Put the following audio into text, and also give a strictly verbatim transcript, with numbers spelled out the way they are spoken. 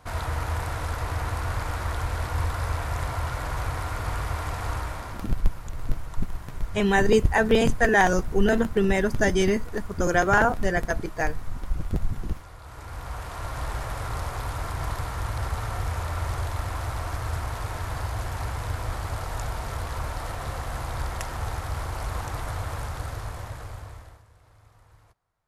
En Madrid habría instalado uno de los primeros talleres de fotograbado de la capital.